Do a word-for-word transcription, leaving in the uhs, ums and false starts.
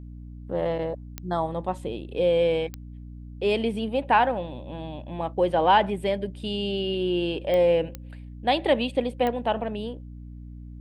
É, não, não passei. É, eles inventaram um- um- uma coisa lá dizendo que é, na entrevista eles perguntaram pra mim